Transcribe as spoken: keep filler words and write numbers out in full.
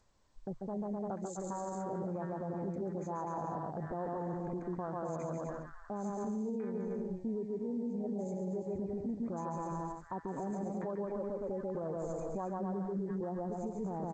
A sense of vitality and direction into his eyes, adult and forward. And he knew he would soon nibbling rich mesquite grass at the end of the forty-foot thick road, while using his rest of his head.